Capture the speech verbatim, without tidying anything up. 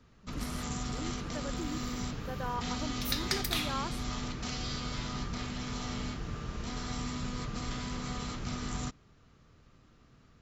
तदा अहं पूर्णतया